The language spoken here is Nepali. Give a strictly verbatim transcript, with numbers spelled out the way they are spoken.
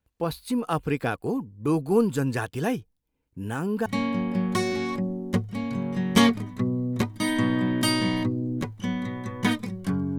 पश्चिम अफ्रिकाको डोगोन जनजातिलाई नाङ्गा